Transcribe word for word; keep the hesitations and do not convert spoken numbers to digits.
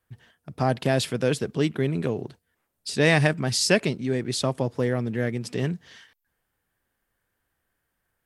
a podcast for those that bleed green and gold. Today I have my second U A B softball player on the Dragon's Den.